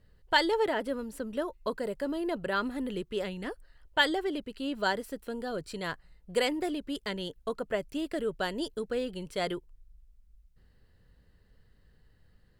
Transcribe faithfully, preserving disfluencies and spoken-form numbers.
పల్లవ రాజవంశంలో ఒక రకమైన బ్రాహ్మణ లిపి అయిన పల్లవ లిపికి వారసత్వంగా వచ్చిన గ్రంథ లిపి అనే ఒక ప్రత్యేక రూపాన్ని ఉపయోగించారు.